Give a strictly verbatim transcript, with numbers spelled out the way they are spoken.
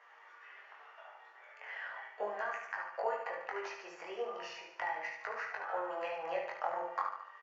У нас с какой-то точки зрения считаешь то, что у меня нет рук.